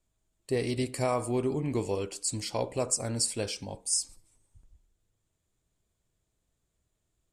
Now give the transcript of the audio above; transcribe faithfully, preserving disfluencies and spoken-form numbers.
Der Edeka wurde ungewollt zum Schauplatz eines Flashmobs.